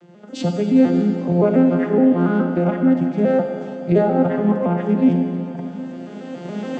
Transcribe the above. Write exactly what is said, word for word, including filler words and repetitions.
شقيا هو المحروم برحمتك يا أرحم الراحمين.